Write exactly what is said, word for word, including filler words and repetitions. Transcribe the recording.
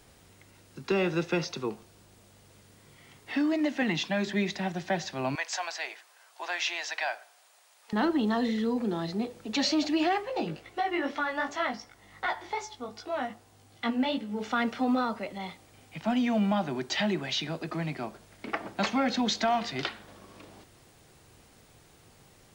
The day of the festival. Who in the village knows we used to have the festival on Midsummer's Eve, all those years ago? Nobody knows who's organising it. It just seems to be happening. Maybe we'll find that out at the festival tomorrow. And maybe we'll find poor Margaret there. If only your mother would tell you where she got the Grinagog. That's where it all started.